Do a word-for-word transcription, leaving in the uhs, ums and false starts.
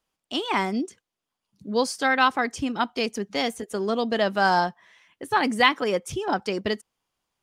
And we'll start off our team updates with this. It's a little bit of a, it's not exactly a team update, but it's